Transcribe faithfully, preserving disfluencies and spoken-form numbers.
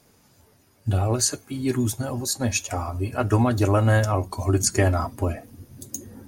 Dále se pijí různé ovocné šťávy a doma dělené alkoholické nápoje.